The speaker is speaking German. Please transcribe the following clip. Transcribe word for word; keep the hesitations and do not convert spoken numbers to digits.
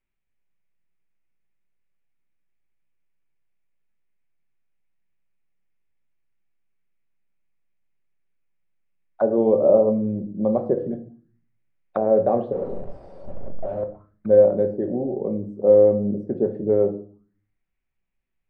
Also ähm, man macht ja viel äh, Darmstadt äh, an der, an der T U und ähm, es gibt ja viele